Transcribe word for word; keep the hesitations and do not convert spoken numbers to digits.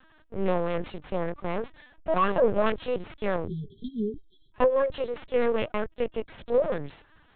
No answer, Santa Claus, but I don't want you to scare me. I want you to scare away Arctic explorers.